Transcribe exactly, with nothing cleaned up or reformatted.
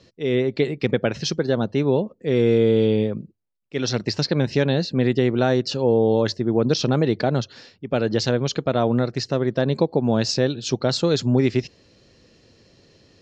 eh, que, que me parece súper llamativo, eh, que los artistas que menciones, Mary J. Blige o Stevie Wonder, son americanos. Y para, ya sabemos que para un artista británico como es él, su caso, es muy difícil